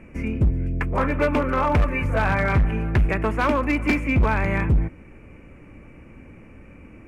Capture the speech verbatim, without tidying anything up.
wọ́n ní pé mo náwó bíi Sàràkí yàtọ̀ sáwọn bíi tí sì wáyà.